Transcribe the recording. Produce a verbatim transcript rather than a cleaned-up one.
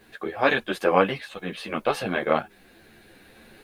Kui harjutuste valik sobib sinu tasemega,